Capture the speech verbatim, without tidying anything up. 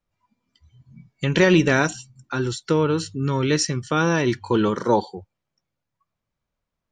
En realidad, a los toros no les enfada el color rojo.